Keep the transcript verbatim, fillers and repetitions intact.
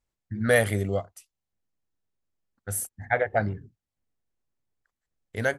في دماغي دلوقتي، بس حاجة تانية. هناك